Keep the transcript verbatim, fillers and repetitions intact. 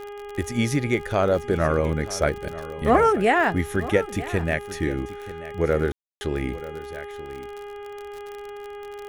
It's easy to get caught up in our own excitement. You know? Oh, yeah. We forget oh, to yeah. connect to what others actually